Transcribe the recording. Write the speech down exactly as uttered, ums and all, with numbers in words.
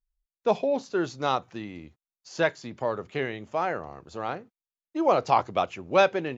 The holster's not the sexy part of carrying firearms, right? You want to talk about your weapon and